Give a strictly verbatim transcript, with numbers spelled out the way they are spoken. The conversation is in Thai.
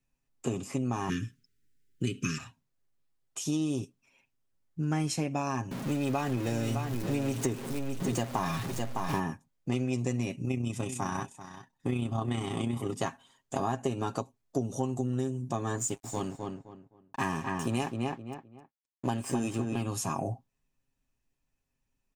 ตื่นขึ้นมาในป่าที่ไม่ใช่บ้านไม่มีบ้านอยู่เลยไม่มีตึกไม่มีตึกจะป่าจะป่าไม่มีอินเทอร์เน็ตไม่มีไฟฟ้าไม่มีพ่อแม่ไม่มีคนรู้จักแต่ว่าตื่นมากับกลุ่มคนกลุ่มนึงประมาณสิบคนคนคนอ่าทีเนี้ยทีเนี้ยทีเนี้ยมันคือยุคไดโนเสาร์